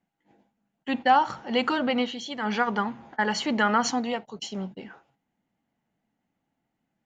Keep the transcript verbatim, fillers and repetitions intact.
Plus tard, l'école bénéficie d'un jardin à la suite d'un incendie à proximité.